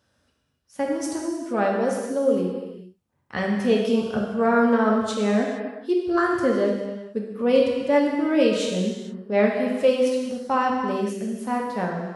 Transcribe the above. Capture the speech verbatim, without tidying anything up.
Suddenly stopping driver slowly, and taking a brown armchair, he planted it with great deliberation where he faced the fireplace and sat down.